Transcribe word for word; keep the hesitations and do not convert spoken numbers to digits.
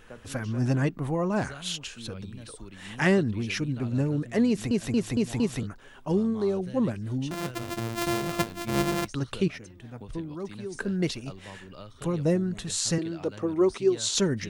"Family the night before last," said the beetle, "and we shouldn't have known anything, anything, anything, only a woman who application to the parochial committee for them to send the parochial surgeon